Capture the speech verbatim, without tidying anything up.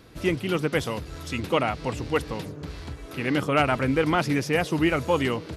cien kilos de peso, sin Cora, por supuesto. Quiere mejorar, aprender más y desea subir al podio.